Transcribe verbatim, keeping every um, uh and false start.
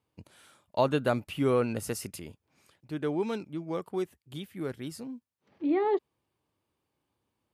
other than pure necessity. Do the women you work with give you a reason? Yeah,